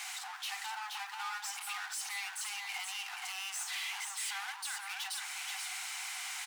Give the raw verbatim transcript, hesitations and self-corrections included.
or check out our webinars if you're experiencing any of these concerns or if you just